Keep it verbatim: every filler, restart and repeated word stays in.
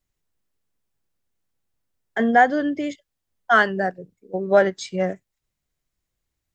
अंधाधुन थी। हाँ अंधाधुन थी, वो भी बहुत अच्छी है।